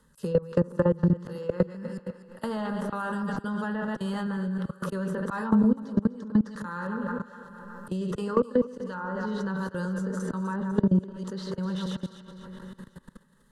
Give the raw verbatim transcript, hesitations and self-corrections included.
que eu ia precisar de entrega. É, me falaram que não vale a pena, porque você paga muito, muito, muito caro. E tem outras cidades na França que são mais bonitas, tem umas